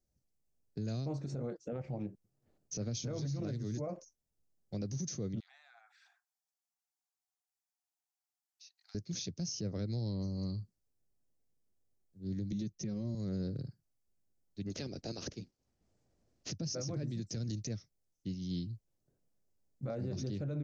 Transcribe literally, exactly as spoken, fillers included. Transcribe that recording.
Là, je pense que ça, ouais, ça va changer. Ça va changer. Là, au milieu, on a du choix. On a beaucoup de choix. Mais... Honnêtement, je sais pas s'il y a vraiment un... Le milieu de terrain euh... de l'Inter m'a pas marqué. C'est pas, bah, c'est moi, pas le milieu de terrain de l'Inter. Il... Bah, il y a, y a Çalhanoğlu